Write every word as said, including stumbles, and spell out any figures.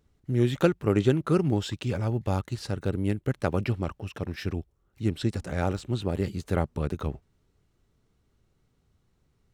Musical پروڈیجن کٔر موسیقی علاوٕ باقٕے سرگرمین پیٹھ توجہ مرکوز کرُن شروع، ییٚمہ سۭتۍ اتھ عیالس منٛز واریاہ اضطراب پٲدٕ گوٚو۔